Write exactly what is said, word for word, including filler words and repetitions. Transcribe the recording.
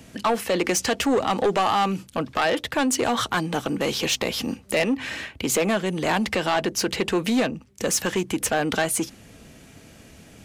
auffälliges Tattoo am Oberarm. Und bald kann sie auch anderen welche stechen. Denn die Sängerin lernt gerade zu tätowieren. Das verriet die zweiunddreißig